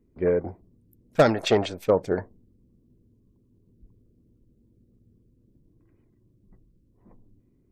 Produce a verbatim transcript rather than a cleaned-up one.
Good. Time to change the filter.